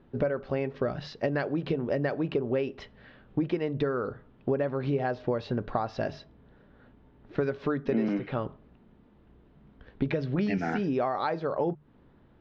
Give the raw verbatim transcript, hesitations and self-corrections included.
a better plan for us, and that we can and that we can wait, we can endure whatever He has for us in the process, for the fruit that mm-hmm. is to come. Because we Amen. see, our eyes are open